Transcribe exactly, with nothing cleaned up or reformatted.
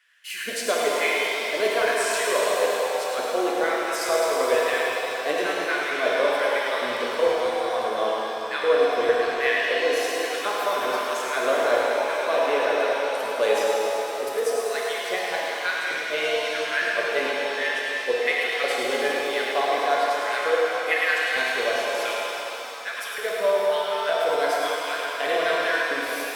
Huge fucking hate. And they kind of steer all of it. So I'm like, holy crap, this sucks, what am I going to do? Ended up having my girlfriend become the co-worker on the road. Now we're in the clear. And it was, it was not fun. It was awesome. I learned I had no idea that that was the place. It's basically like you can't have, you have to pay your rent or pay your rent or pay the house you live in, your property taxes or whatever. It has to ask your license. So that was a big up goal for the next month. Anyone out there who's